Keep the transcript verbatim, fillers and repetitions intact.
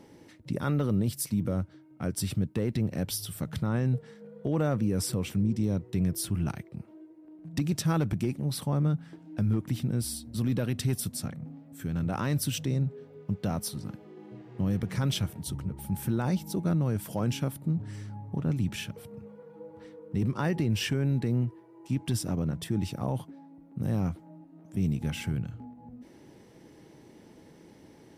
Die anderen nichts lieber, als sich mit Dating-Apps zu verknallen oder via Social Media Dinge zu liken. Digitale Begegnungsräume ermöglichen es, Solidarität zu zeigen, füreinander einzustehen und da zu sein, neue Bekanntschaften zu knüpfen, vielleicht sogar neue Freundschaften oder Liebschaften. Neben all den schönen Dingen gibt es aber natürlich auch, naja, weniger schöne.